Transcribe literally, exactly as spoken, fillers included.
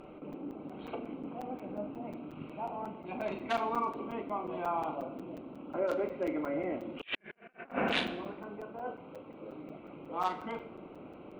Yeah, he's got a little snake on the, uh... I got a big snake in my hand. You want to come get that? Uh, Chris,